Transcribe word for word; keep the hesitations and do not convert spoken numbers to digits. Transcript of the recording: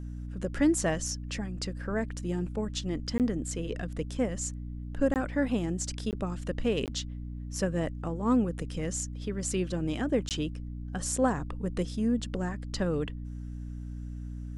The princess, trying to correct the unfortunate tendency of the kiss, put out her hands to keep off the page, so that, along with the kiss, he received on the other cheek a slap with the huge black toad.